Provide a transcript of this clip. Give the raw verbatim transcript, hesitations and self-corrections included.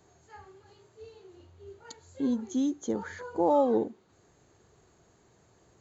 идите в школу